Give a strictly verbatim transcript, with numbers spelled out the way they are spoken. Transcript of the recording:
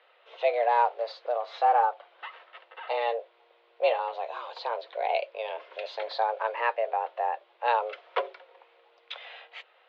figured out this little setup, and, you know, I was like, oh, it sounds great, you know, this thing, so I'm, I'm happy about that. Um,